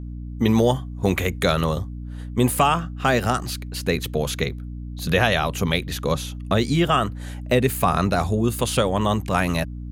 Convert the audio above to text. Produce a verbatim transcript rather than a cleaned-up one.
Min mor, hun kan ikke gøre noget. Min far har iransk statsborgerskab, så det har jeg automatisk også. Og i Iran er det faren, der er hovedforsørger, når en dreng er